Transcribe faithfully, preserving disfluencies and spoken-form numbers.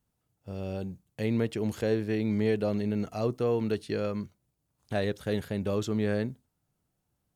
Uh, één met je omgeving, meer dan in een auto, omdat je, um, ja, je hebt geen, geen doos om je heen.